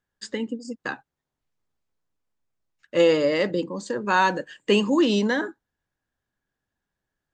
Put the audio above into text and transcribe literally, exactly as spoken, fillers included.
têm que visitar. É bem conservada. Tem ruína,